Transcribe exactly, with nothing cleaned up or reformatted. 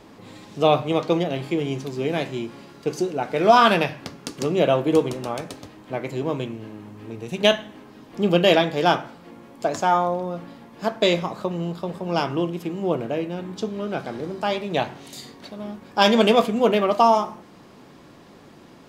Rồi, nhưng mà công nhận là khi mà nhìn xuống dưới này thì thực sự là cái loa này này, giống như ở đầu video mình đã nói, là cái thứ mà mình mình thấy thích nhất. Nhưng vấn đề là anh thấy là tại sao hát pê họ không không không làm luôn cái phím nguồn ở đây, nó chung nó là cảm thấy vân tay đi nhỉ? À nhưng mà nếu mà phím nguồn đây mà nó to